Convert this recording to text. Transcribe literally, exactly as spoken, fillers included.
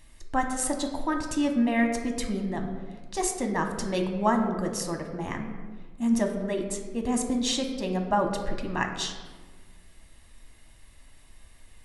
but such a quantity of merit between them, just enough to make one good sort of man, and of late it has been shifting about pretty much.